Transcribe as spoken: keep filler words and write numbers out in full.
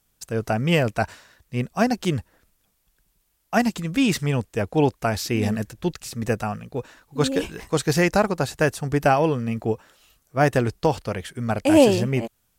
jotain mieltä, niin ainakin, ainakin viisi minuuttia kuluttaisi siihen, mm. että tutkisi, mitä tämä on. Niin kuin, koska, niin. koska se ei tarkoita sitä, että sun pitää olla niin kuin väitellyt tohtoriksi ymmärtääksesi se, mitä.